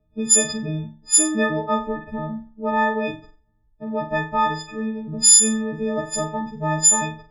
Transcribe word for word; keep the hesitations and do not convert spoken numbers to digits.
He said to me, "Soon there will upward come, where I wait, and what thy father's dreaming will soon reveal itself unto thy sight."